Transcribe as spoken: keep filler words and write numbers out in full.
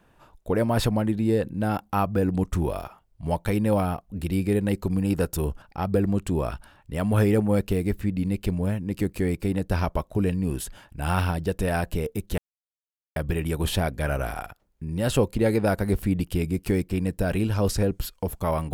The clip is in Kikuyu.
kũrĩa macemanirie na Abel Mutua. Mwaka-inĩ wa ngiri igĩrĩ na ikũmi na ithatũ, Abel Mutua nĩ amũheire mweke gĩbindi-inĩ kĩmwe nĩkĩo kĩoĩkaine ta Hapa Kule News, na haha njata yake ĩkĩambĩrĩria gũcangarara. Nĩ acokire agĩthaka gĩbindi kĩngĩ kĩoĩkaine ta Real House Helps of Kawango